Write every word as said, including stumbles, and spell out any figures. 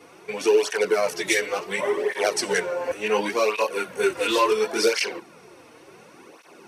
It was always going to be after game that we, we had to win. You know, we've had a lot of, a, a lot of the possession.